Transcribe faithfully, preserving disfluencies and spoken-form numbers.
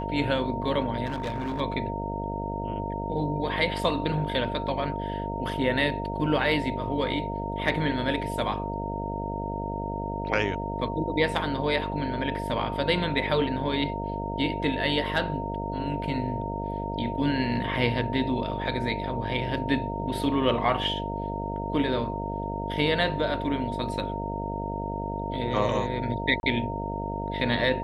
فيها وتجاره معينه بيعملوها وكده، وهيحصل بينهم خلافات طبعا وخيانات، كله عايز يبقى هو ايه حاكم الممالك السبعه، ايوه فكله بيسعى ان هو يحكم الممالك السبعه، فدايما بيحاول ان هو ايه يقتل اي حد ممكن يكون هيهدده او حاجه زي او هيهدد وصوله للعرش. كل دوت خيانات بقى طول المسلسل، اه آه، مشاكل، خناقات،